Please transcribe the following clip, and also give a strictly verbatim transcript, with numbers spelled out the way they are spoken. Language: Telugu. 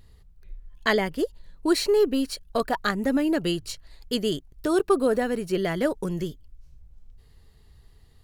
అలాగే ఉశ్ని బీచ్ ఒక అందమైన బీచ్, ఇది తూర్పు గోదావరి జిల్లాలో ఉంది.